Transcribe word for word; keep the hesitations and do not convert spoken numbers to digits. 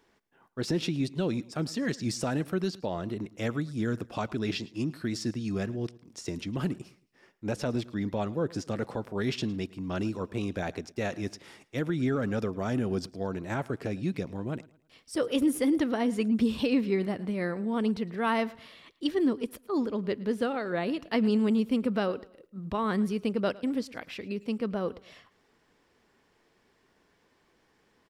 Or essentially, you, no, you, I'm serious. You sign up for this bond, and every year the population increases, the U N will send you money. And that's how this green bond works. It's not a corporation making money or paying back its debt. It's every year another rhino is born in Africa, you get more money. So incentivizing behavior that they're wanting to drive, even though it's a little bit bizarre, right? I mean, when you think about bonds, you think about infrastructure, you think about